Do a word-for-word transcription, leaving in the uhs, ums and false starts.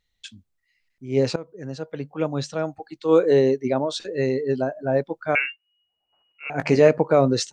Y esa, en esa película muestra un poquito, eh, digamos, eh, la, la época, aquella época donde